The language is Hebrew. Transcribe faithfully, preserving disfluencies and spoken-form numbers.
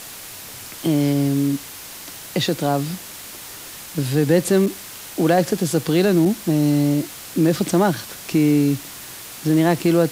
אשת רב, ובעצם אולי קצת תספרי לנו מאיפה צמחת, כי זה נראה כאילו את